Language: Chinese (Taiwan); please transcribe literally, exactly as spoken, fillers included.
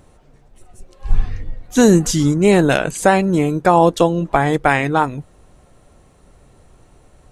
自己念了三年高中白白浪